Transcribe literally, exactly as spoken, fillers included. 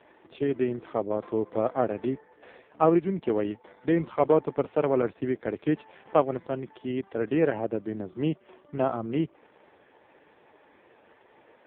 چې د انتخاباتو په اړه دي. اوریدونکي وایي د انتخاباتو پر سر ولاړ شوي کړکېچ په افغانستان کې تر ډېره حده بې نظمي، ناامني